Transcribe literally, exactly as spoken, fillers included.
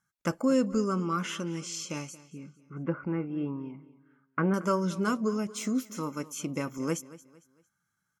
Такое было Машино счастье, вдохновение. Она должна была чувствовать себя властью.